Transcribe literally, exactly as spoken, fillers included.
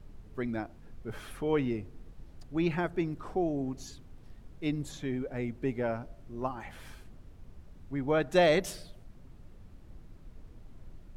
bring that before you. We have been called into a bigger life. We were dead.